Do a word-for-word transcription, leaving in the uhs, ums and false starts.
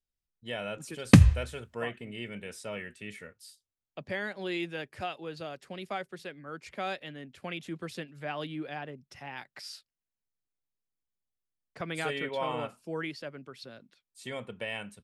Yeah, that's just that's just breaking even to sell your t-shirts. Apparently, the cut was a twenty-five percent merch cut and then twenty-two percent value-added tax. Coming so out to a total want, of forty-seven percent. So you want the band to